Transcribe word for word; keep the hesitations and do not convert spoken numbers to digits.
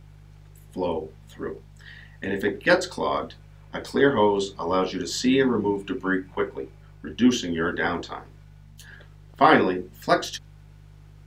flow through. And if it gets clogged, a clear hose allows you to see and remove debris quickly, reducing your downtime. Finally, flex